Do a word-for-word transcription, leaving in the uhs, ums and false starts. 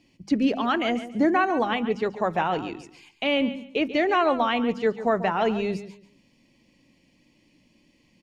to be honest, they're not aligned with your core values. And if they're not aligned with your core values,